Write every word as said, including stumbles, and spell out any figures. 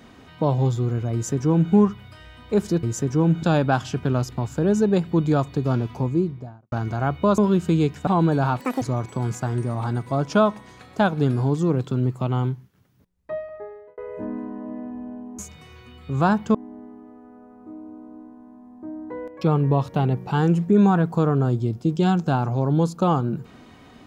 با حضور رئیس جمهور افتتاح رئیس جمهور بخش پلاسما فرز بهبود یافتگان کووید در بندرعباس توقیف یک فرد حامل هفت هزار تن سنگ آهن قاچاق تقدیم حضورتون میکنم و تو جان باختن پنج بیمار کرونایی دیگر در هرمزگان.